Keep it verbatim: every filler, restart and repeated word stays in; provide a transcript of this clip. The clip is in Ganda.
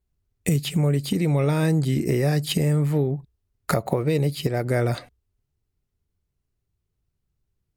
Ekimuli kiri mu langi eya kyenvu, kakobe ne kiragala.